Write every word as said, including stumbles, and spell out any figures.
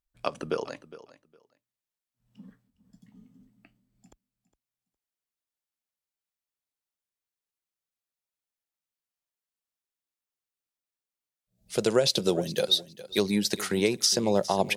of the building. Of the building. For the rest of the windows, you'll use the Create Similar Object